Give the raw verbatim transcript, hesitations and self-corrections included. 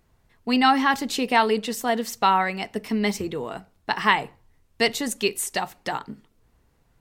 We know how to check our legislative sparring at the committee door, but hey, bitches get stuff done.